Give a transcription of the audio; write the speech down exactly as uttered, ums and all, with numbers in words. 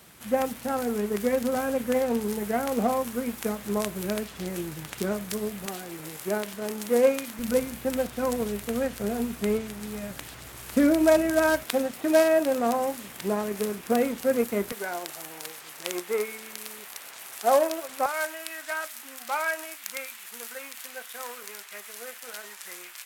Dump telling me the good line of grin, the groundhog greased up off his hutch, and the double barn, the job dig, the bleed to my soul, it's a whistling pig. Too many rocks and it's too many logs, it's not a good place for to catch a groundhog, baby. Oh, Barney, you got Barney digs, and the bleed to my soul, you'll catch a whistling pig.